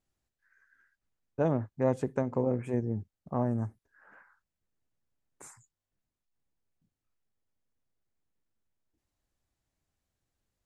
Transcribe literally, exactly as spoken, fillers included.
Değil mi? Gerçekten kolay bir şey değil. Aynen.